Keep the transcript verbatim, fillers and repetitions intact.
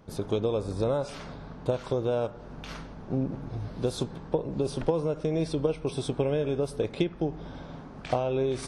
koje dolaze za nas, tako da da su, da su poznati nisu baš pošto su promijenili dosta ekipu, ali